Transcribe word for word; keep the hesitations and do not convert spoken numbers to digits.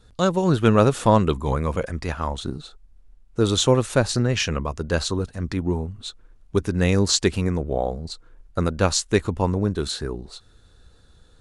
I have always been rather fond of going over empty houses. There's a sort of fascination about the desolate, empty rooms, with the nails sticking in the walls and the dust thick upon the window sills.